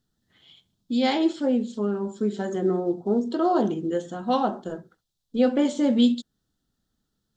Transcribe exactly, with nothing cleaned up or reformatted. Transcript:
E aí foi, foi, eu fui fazendo o controle dessa rota e eu percebi